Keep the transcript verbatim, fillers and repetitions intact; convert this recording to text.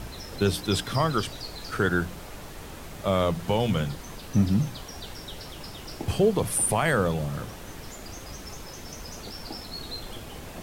this this Congress critter, uh, Bowman, mm-hmm. pulled a fire alarm.